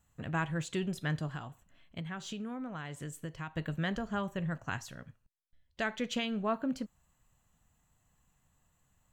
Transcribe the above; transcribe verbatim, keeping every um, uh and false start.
about her students' mental health and how she normalizes the topic of mental health in her classroom. Doctor Chang, welcome to